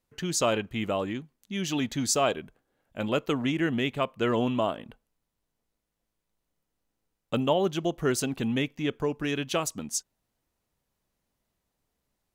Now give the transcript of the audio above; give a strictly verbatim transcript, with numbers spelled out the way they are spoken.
two-sided p-value, usually two-sided, and let the reader make up their own mind. A knowledgeable person can make the appropriate adjustments.